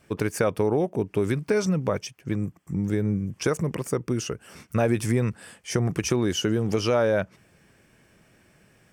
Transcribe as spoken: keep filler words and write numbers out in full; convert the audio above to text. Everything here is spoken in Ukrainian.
тридцятого року, то він теж не бачить. Він, він чесно про це пише. Навіть він, що ми почали, що він вважає